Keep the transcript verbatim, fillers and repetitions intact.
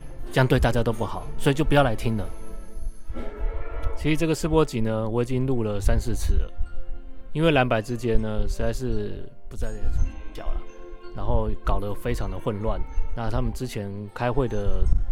这样对大家都不好，所以就不要来听了。其实这个试播集呢，我已经录了三四次了，因为蓝白之间呢实在是不在角了，然后搞得非常的混乱。那他们之前开会的